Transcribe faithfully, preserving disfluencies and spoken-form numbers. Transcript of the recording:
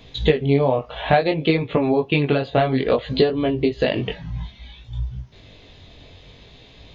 State, New York, Hagen came from a working-class family of German descent.